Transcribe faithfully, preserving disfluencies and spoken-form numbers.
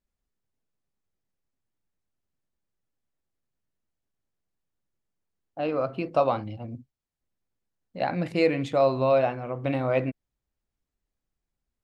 ايوه اكيد طبعا يعني. يا عم خير ان شاء الله، يعني ربنا يوعدنا.